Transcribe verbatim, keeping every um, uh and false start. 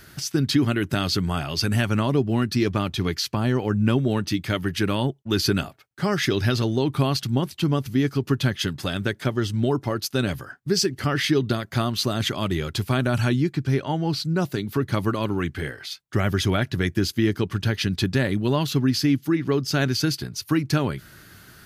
Less than two hundred thousand miles and have an auto warranty about to expire or no warranty coverage at all? Listen up. CarShield has a low-cost month-to-month vehicle protection plan that covers more parts than ever. Visit carshield.com slash audio to find out how you could pay almost nothing for covered auto repairs. Drivers who activate this vehicle protection today will also receive free roadside assistance, free towing,